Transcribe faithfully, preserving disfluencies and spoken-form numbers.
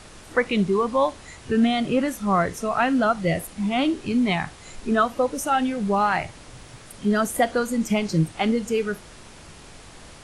freaking doable, but man, it is hard. So I love this. Hang in there. You know, focus on your why. You know, set those intentions. End of day reflection.